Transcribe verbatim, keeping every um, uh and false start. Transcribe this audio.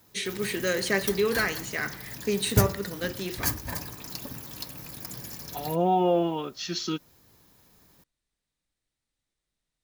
时不时的下去溜达一下，可以去到不同的地方。哦，其实